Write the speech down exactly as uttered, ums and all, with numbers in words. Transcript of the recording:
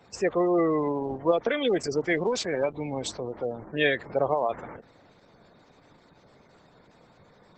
Все, яку ви отримуєте за ті гроші, я думаю, що це не дороговато.